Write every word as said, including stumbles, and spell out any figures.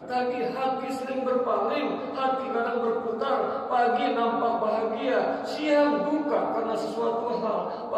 Tadi hati sering berpaling, hati kadang berputar, pagi nampak bahagia, siang duka karena sesuatu hal.